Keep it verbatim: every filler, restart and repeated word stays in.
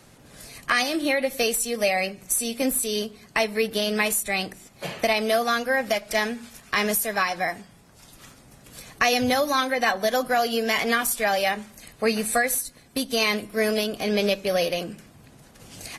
I am here to face you, Larry, so you can see I've regained my strength, that I'm no longer a victim, I'm a survivor. I am no longer that little girl you met in Australia, where you first began grooming and manipulating.